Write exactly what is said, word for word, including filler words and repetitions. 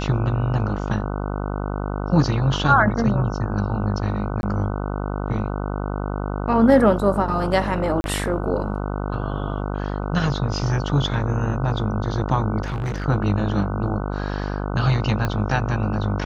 去焖那个饭，或者用蒜蓉蒸一蒸，然后呢再那个，对。哦，那种做法我应该还没有吃过。哦，那种其实做出来的那种就是鲍鱼，它会特别的软糯，然后有点那种淡淡的那种